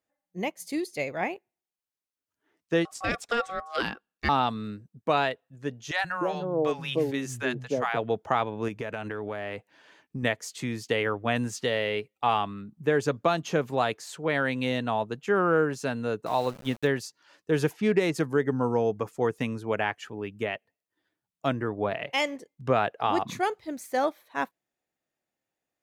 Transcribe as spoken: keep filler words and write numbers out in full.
next Tuesday, right? It's, it's um, but the general, general belief, belief is that the trial will probably get underway next Tuesday or Wednesday. Um, there's a bunch of like swearing in all the jurors and the all of you know, there's there's a few days of rigmarole before things would actually get underway. And but um, would Trump himself have